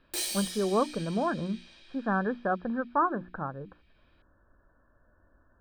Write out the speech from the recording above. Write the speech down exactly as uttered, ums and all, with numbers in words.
When she awoke in the morning, she found herself in her father's cottage.